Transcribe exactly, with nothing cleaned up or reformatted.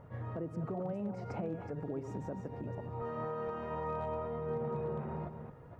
but it's going to take the voices of the people.